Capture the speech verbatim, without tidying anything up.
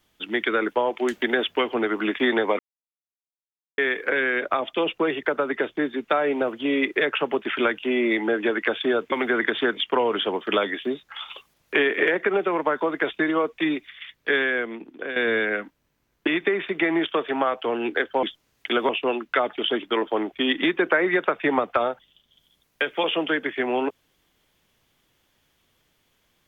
και τα λοιπά, όπου οι ποινές που έχουν επιβληθεί είναι βαριές. Ε, ε, αυτός που έχει καταδικαστεί ζητάει να βγει έξω από τη φυλακή με διαδικασία, με διαδικασία της πρόωρης αποφυλάκησης. Ε, έκρινε το Ευρωπαϊκό Δικαστήριο ότι ε, ε, είτε οι συγγενείς των θυμάτων, εφόσον κάποιος έχει δολοφονηθεί, είτε τα ίδια τα θύματα, εφόσον το επιθυμούν,